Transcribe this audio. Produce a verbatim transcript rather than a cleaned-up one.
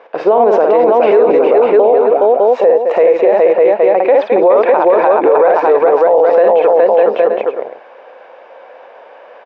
As long as I didn't kill you, said Tasia, I guess we won't have to have you arrested for central.